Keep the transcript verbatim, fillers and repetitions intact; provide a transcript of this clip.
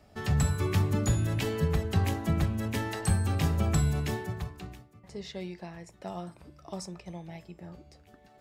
To show you guys the awesome Ken on Maggie belt.